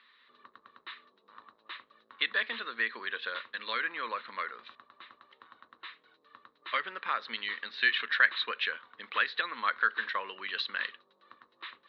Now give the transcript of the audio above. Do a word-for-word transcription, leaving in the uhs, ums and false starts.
Head back into the vehicle editor and load in your locomotive. Open the parts menu and search for track switcher, then place down the microcontroller we just made.